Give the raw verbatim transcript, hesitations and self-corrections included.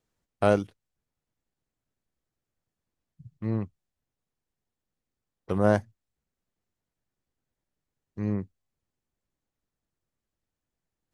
حلو. امم. تمام. امم.